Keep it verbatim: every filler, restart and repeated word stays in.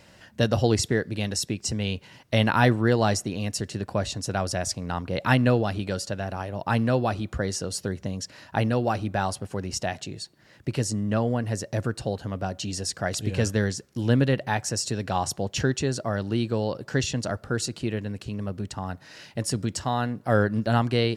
that the Holy Spirit began to speak to me, and I realized the answer to the questions that I was asking Namgay. I know why he goes to that idol. I know why he prays those three things. I know why he bows before these statues, because no one has ever told him about Jesus Christ, because yeah. there's limited access to the gospel. Churches are illegal. Christians are persecuted in the kingdom of Bhutan. And so Bhutan, or Namgay,